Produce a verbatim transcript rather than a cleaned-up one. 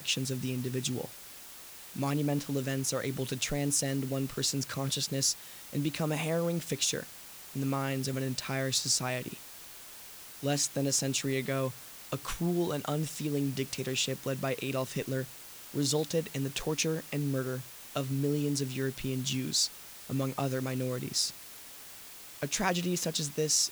actions of the individual. Monumental events are able to transcend one person's consciousness and become a harrowing fixture in the minds of an entire society. Less than a century ago, a cruel and unfeeling dictatorship led by Adolf Hitler resulted in the torture and murder of millions of European Jews, among other minorities. A tragedy such as this